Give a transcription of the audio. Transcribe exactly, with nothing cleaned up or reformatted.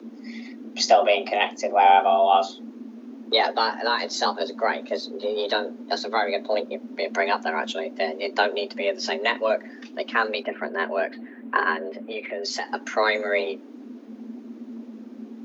still being connected wherever I was. Yeah, that that itself is great, because you don't. That's a very good point you bring up there. Actually, you don't need to be in the same network. They can be different networks, and you can set a primary